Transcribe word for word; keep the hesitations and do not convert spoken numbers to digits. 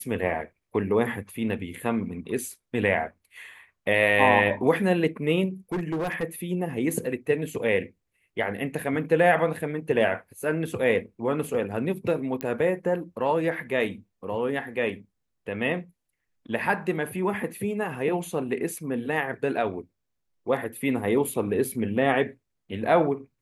اسم لاعب، كل واحد فينا بيخمن اسم لاعب. آه اه واحنا الاثنين كل واحد فينا هيسأل التاني سؤال. يعني انت خمنت لاعب وانا خمنت لاعب، هتسألني سؤال وانا سؤال، هنفضل متبادل رايح جاي رايح جاي. تمام. لحد ما في واحد فينا هيوصل لاسم اللاعب ده الاول. واحد فينا هيوصل لاسم اللاعب الاول.